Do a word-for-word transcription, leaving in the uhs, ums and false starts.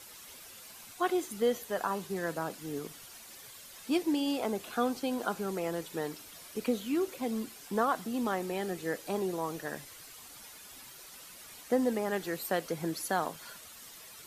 What is this that I hear about you? Give me an accounting of your management, because you cannot be my manager any longer." Then the manager said to himself,